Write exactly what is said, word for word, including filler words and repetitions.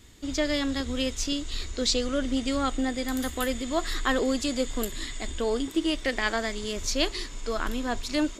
एक जगह আমরা ঘুরেছি তো সেগুলোর ভিডিও আপনাদের আমরা পরে দেব। আর ওই যে দেখুন একটা ওই দিকে একটা দাদা দাঁড়িয়ে আছে, তো আমি ভাবছিলাম